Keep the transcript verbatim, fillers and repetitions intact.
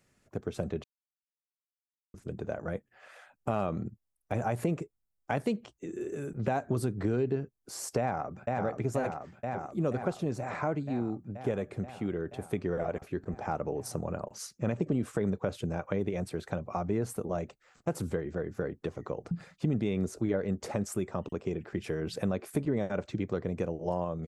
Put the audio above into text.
the percentage into that, right? Um, I, I think I think that was a good stab, stab right? Because like, stab, you know, the stab, question is, how do you stab, get a computer stab, to figure out if you're compatible with someone else? And I think when you frame the question that way, the answer is kind of obvious that like, that's very, very, very difficult. Human beings, we are intensely complicated creatures, and like figuring out if two people are going to get along